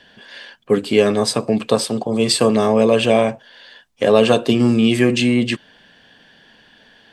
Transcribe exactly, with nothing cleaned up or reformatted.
Porque a nossa computação convencional, ela já, ela já tem um nível de, de